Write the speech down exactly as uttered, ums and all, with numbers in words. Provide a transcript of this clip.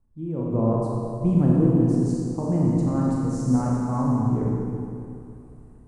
Ye, O gods, be my witnesses, how many times this night found me here.